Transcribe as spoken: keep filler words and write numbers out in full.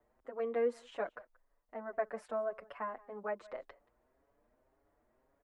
The windows shook, and Rebecca stole like a cat and wedged it.